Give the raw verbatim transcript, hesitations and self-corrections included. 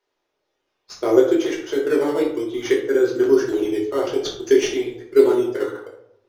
Stále totiž přetrvávají potíže, které znemožňují vytvářet skutečně integrovaný trh.